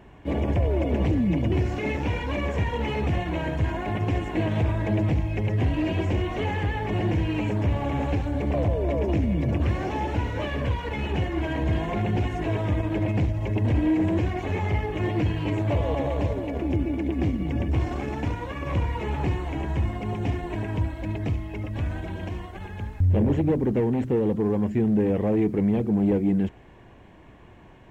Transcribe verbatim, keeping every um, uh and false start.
La música protagonista de la programación de Radio Premià, como ya viene